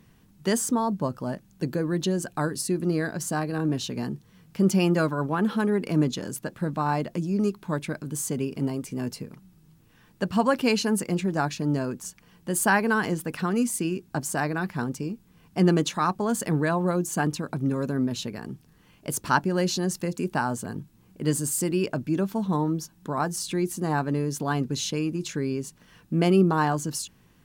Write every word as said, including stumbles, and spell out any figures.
This small booklet, The Goodridge's Art Souvenir of Saginaw, Michigan, contained over one hundred images that provide a unique portrait of the city in nineteen oh two. The publication's introduction notes that Saginaw is the county seat of Saginaw County and the metropolis and railroad center of northern Michigan. Its population is fifty thousand. It is a city of beautiful homes, broad streets and avenues lined with shady trees, many miles of streets.